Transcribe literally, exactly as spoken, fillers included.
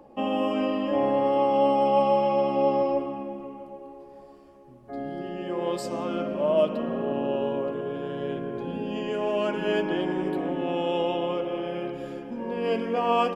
Dio Salvatore, Dio Redentore, nella